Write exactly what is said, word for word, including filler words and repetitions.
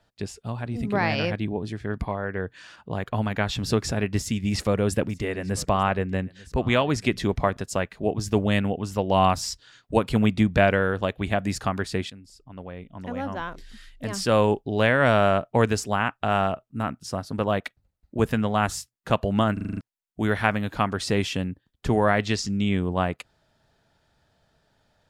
just, oh, how do you think right. it went? Or how do you, what was your favorite part? Or like, oh my gosh, I'm so excited to see these photos that we did in this spot. And then, but we always get to a part that's like, what was the win? What was the loss? What can we do better? Like we have these conversations on the way, on the I way love home. That. And yeah. so Lara, or this last, uh, not this last one, but like within the last couple months, we were having a conversation to where I just knew like,